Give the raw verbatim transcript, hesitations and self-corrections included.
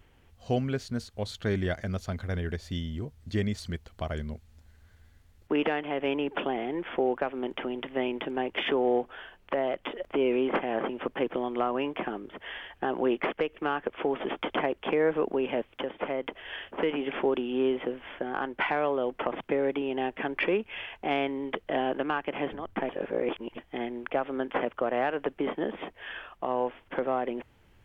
Homelessness Australia എന്ന സംഘടനയുടെ CEO Jeni Smith പറയുന്നു. We don't have any plan for government to intervene to make sure that there is housing for people on low incomes. Um, we expect market forces to take care of it. We have just had thirty to forty years of uh, unparalleled prosperity in our country, and uh, the market has not paid over it. And governments have got out of the business of providing